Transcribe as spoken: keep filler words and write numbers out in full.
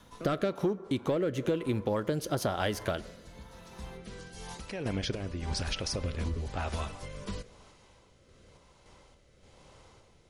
ताका खूब ecological importance आसा आयजकाल. Kellemes rádiózást a Szabad Európával.